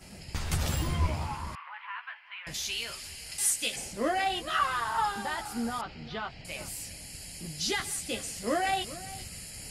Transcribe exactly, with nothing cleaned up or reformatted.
What happened to your shield? Justice reign! Oh! That's not justice. Justice reign!